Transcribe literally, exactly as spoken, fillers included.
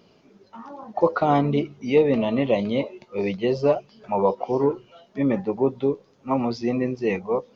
ko kandi iyo binaniranye babigeza mu bakuru b'imidugudu no mu zindi nzego